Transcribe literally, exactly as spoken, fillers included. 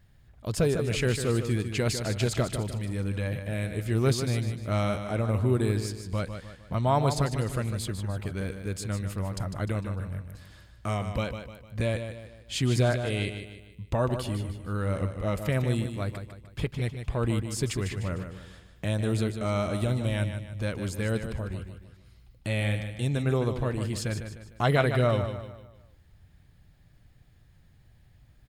I'll tell you, I'm going to share a story with you that just I just got told to me the other day. And if you're listening, uh, I don't know who it is, but my mom was talking to a friend in the supermarket that, that's known me for a long time. I don't remember her name. Um, but that she was at a barbecue or a, a family like picnic party situation, whatever. And there was a, uh, a young man that was there at the party. And in the middle of the party, he said, "I got to go."